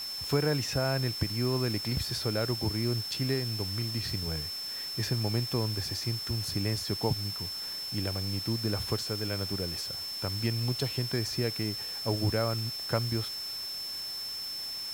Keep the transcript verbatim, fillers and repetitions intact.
Fue realizada en el periodo del eclipse solar ocurrido en Chile en dos mil diecinueve. Es el momento donde se siente un silencio cósmico y la magnitud de las fuerzas de la naturaleza. También mucha gente decía que auguraban cambios